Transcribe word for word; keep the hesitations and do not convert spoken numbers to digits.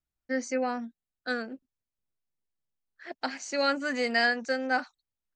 是希望嗯，啊，希望自己能真的